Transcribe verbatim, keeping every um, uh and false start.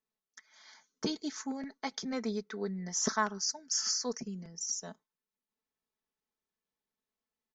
Tilifun akken ad yettwennes xersum s ṣṣut-ines.